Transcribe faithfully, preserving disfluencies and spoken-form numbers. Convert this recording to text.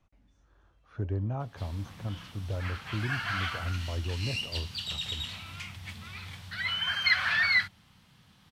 Für den Nahkampf kannst du deine Flinte mit einem Bajonett ausstatten.